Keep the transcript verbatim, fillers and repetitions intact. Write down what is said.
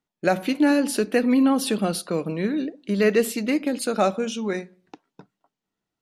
La finale se terminant sur un score nul, il est décidé qu'elle sera rejouée.